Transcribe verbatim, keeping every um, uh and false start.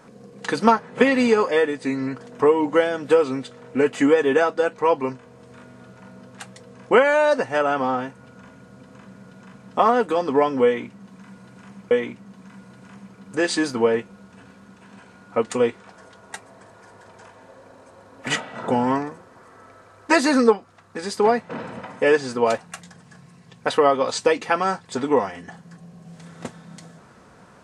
'Cause my video editing program doesn't let you edit out that problem. Where the hell am I? I've gone the wrong way. Way. This is the way. Hopefully. This isn't the... Is this the way? Yeah, this is the way. That's where I got a steak hammer to the groin.